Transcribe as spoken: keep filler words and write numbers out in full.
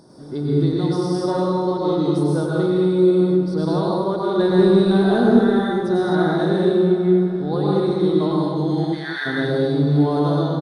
اهدنا الصراط المستقيم صراط الذين أنعمت عليهم غير المغضوب عليهم ولا